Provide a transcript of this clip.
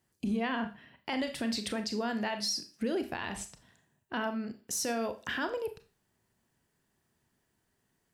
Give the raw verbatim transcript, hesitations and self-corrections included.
Yeah. End of twenty twenty-one. That's really fast. Um, so how many